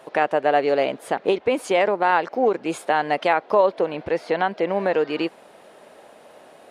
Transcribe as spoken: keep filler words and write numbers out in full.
provocata dalla violenza. E il pensiero va al Kurdistan, che ha accolto un impressionante numero di rifugiati